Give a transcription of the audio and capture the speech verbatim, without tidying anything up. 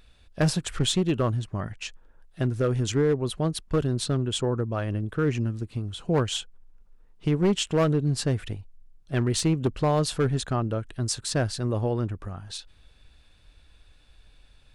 Essex proceeded on his march, and though his rear was once put in some disorder by an incursion of the king's horse, he reached London in safety, and received applause for his conduct and success in the whole enterprise.